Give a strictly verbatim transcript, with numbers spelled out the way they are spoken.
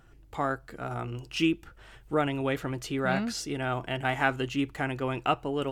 Park um, Jeep running away from a T-Rex, mm-hmm. you know, and I have the Jeep kind of going up a little